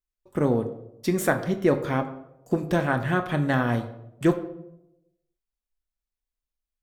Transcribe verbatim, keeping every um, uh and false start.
โกรธจึงสั่งให้เตียวครับคุมทหารห้าพันนายยก